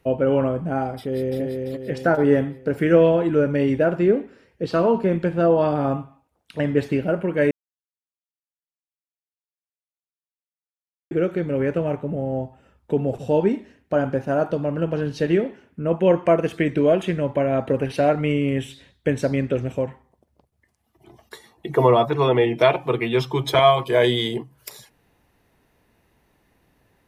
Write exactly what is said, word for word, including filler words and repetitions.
No, pero bueno, nada, que está bien. Prefiero, y lo de meditar, tío, es algo que he empezado a, a investigar porque hay, creo que me lo voy a tomar como, como hobby para empezar a tomármelo más en serio, no por parte espiritual, sino para procesar mis pensamientos mejor. ¿Y cómo lo haces lo de meditar? Porque yo he escuchado que hay